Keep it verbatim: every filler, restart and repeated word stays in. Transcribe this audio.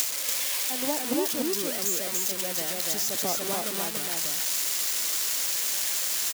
And what we can do as friends together to support one another.